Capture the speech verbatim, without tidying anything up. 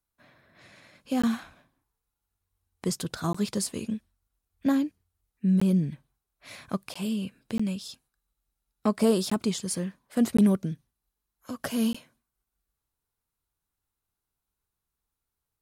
Ja. Bist du traurig deswegen? Nein? Min. Okay, bin ich. Okay, ich hab die Schlüssel. Fünf Minuten. Okay.